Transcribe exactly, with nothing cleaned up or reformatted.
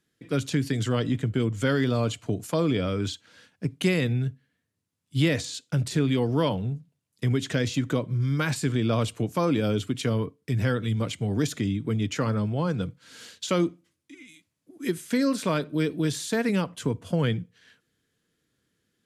those two things right, you can build very large portfolios. Again, yes, until you're wrong, in which case you've got massively large portfolios, which are inherently much more risky when you try and unwind them. So it feels like we're, we're setting up to a point